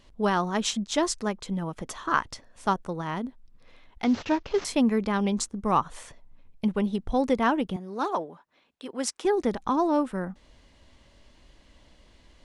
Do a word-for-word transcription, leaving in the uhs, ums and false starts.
"Well, I should just like to know if it's hot," thought the lad, and struck his finger down into the broth. And when he pulled it out again, lo! it was gilded all over.